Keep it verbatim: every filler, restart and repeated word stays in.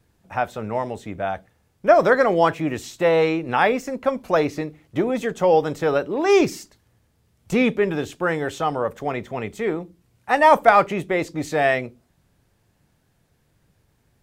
have some normalcy back. No, they're going to want you to stay nice and complacent, do as you're told until at least deep into the spring or summer of twenty twenty-two. And now Fauci's basically saying,